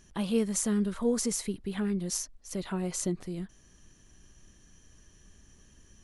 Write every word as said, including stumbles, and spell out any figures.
I hear the sound of horses' feet behind us, said Hyacinthia.